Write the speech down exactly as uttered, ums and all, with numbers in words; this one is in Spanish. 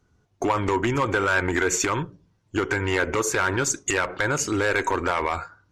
Cuando vino de la emigración, yo tenía doce años y apenas le recordaba.